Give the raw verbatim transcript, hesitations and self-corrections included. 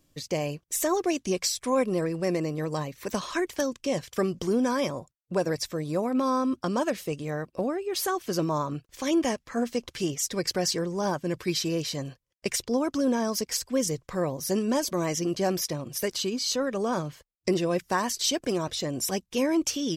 Day, celebrate the extraordinary women in your life with a heartfelt gift from Blue Nile. Whether it's for your mom, a mother figure, or yourself as a mom, find that perfect piece to express your love and appreciation. Explore Blue Nile's exquisite pearls and mesmerizing gemstones that she's sure to love. Enjoy fast shipping options like guaranteed